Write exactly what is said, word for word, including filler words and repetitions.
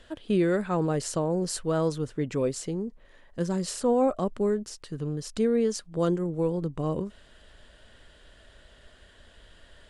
Hear how my song swells with rejoicing as I soar upwards to the mysterious wonder world above.